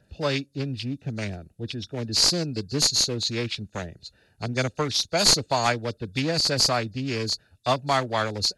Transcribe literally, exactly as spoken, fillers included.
play ng command, which is going to send the disassociation frames. I'm going to first specify what the B S S I D is of my wireless